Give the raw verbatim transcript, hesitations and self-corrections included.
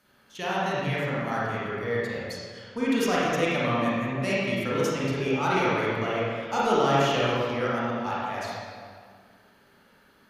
Jonathan here from Arcade Repair Tips. We would just like to take a moment and thank you for listening to the audio replay of the live show here on the podcast.